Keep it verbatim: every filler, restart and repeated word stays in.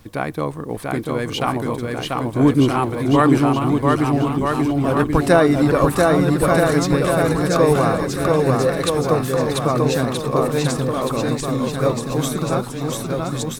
tijd over? Of kunt u even samenvatten hoe het nu gaat met die de partijen die de partijen die de veiligheidswet het COA, het COA, de exploitanten, de exploitanten, de overeenstemming, welke kosten